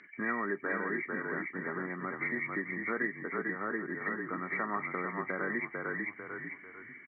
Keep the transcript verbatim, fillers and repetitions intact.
neoliberalism, mida meie marksistid nüüd väritlevad ja harivad ühiskonna samastavad liberalism.